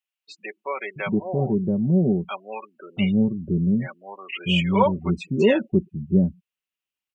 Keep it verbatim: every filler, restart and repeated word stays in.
d'efforts et d'amour, d'amour, amour donné, amour donné, et amour reçu au quotidien. quotidien.